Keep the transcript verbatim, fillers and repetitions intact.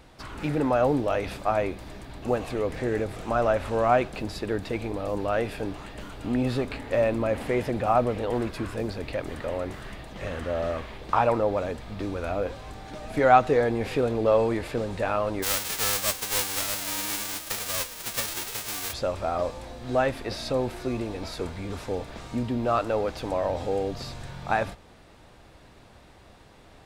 Even in my own life, I went through a period of my life where I considered taking my own life, and music and my faith in God were the only two things that kept me going. And uh, I don't know what I'd do without it. If you're out there and you're feeling low, you're feeling down, you're unsure about the world around you, you think about potentially taking yourself out. Life is so fleeting and so beautiful. You do not know what tomorrow holds. I've